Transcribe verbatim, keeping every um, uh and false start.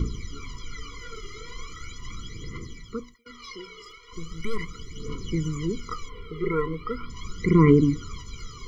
Подключить Сберзвук в рамках Prime.